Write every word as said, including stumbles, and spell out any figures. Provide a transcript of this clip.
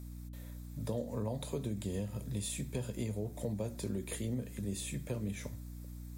Dans l'entre-deux-guerres, les super-héros combattent le crime et les super-méchants.